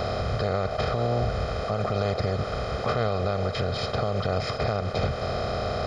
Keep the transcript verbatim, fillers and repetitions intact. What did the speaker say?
There are two unrelated Creole languages termed as Cant.